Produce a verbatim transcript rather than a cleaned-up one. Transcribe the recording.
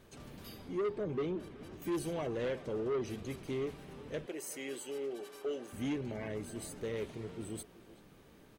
E eu também fiz um alerta hoje de que é preciso ouvir mais os técnicos, os